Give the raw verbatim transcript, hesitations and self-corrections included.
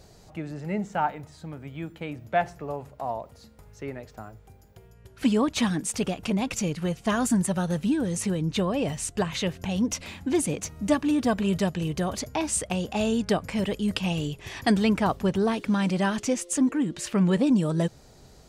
Gives us an insight into some of the U K's best loved arts. See you next time. For your chance to get connected with thousands of other viewers who enjoy a splash of paint, visit w w w dot s a a dot co dot u k and link up with like-minded artists and groups from within your local